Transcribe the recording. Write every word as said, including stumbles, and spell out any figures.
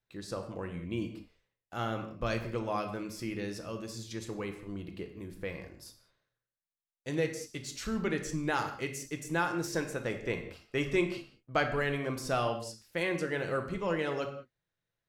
yourself more unique. Um, but I think a lot of them see it as, oh, this is just a way for me to get new fans. And that's it's true, but it's not. It's it's not in the sense that they think. They think by branding themselves, fans are gonna or people are gonna look